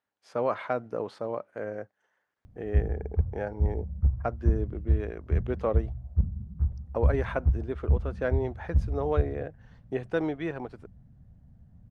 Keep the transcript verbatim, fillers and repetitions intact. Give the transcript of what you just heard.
سواء حد أو سواء آآ يعني حد ب ب بيطري أو أي حد ليه في القطط يعني بحيث إن هو ي يهتم بيها ما تت